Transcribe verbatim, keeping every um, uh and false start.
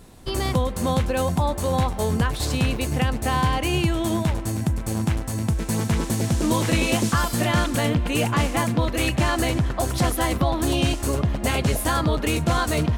Pod modrou oblohou navštíviť tramtáriu. Modrý je atrament, je aj hrad modrý kameň, občas aj v ohníku nájde sa modrý plameň.